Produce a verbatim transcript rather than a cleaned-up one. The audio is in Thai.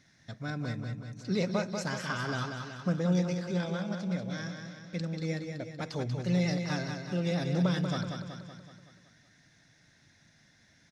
แบบว่าเหมือนเรียกว่าสาขาเหรอเหมือนเป็นโรงเรียนในเครือว่ามันจะแบบว่าเป็นโรงเรียนแบบประถมเป็นโรงเรียนโรงเรียนอนุบาลก่อน